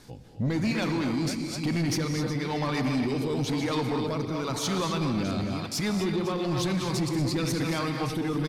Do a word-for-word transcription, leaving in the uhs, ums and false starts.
Medina Ruiz, quien inicialmente quedó malherido, fue auxiliado por parte de la ciudadanía, siendo llevado a un centro asistencial cercano y posteriormente